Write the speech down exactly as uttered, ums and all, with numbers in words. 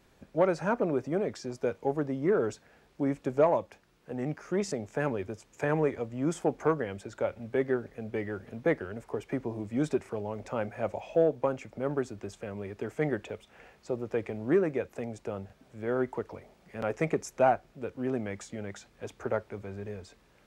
What has happened with Unix is that over the years we've developed an increasing family. This family of useful programs has gotten bigger and bigger and bigger. And of course people who've used it for a long time have a whole bunch of members of this family at their fingertips so that they can really get things done very quickly. And I think it's that that really makes Unix as productive as it is.